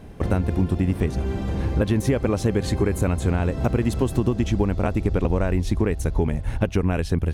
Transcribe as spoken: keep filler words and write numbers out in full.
Importante punto di difesa. L'Agenzia per la Cybersicurezza Nazionale ha predisposto dodici buone pratiche per lavorare in sicurezza, come aggiornare sempre